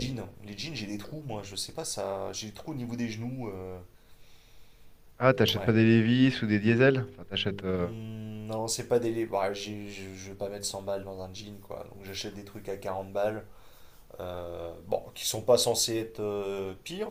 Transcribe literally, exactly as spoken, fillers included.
jeans, les jeans, j'ai des trous, moi, je sais pas, ça, j'ai des trous au niveau des genoux. euh, Ah, t'achètes pas Ouais. des Levi's ou des Diesel? Enfin, t'achètes. euh, Hmm, non, c'est pas des... bah, j'ai- je, je vais pas mettre cent balles dans un jean, quoi. Donc j'achète des trucs à quarante balles, euh, bon, qui sont pas censés être euh, pires,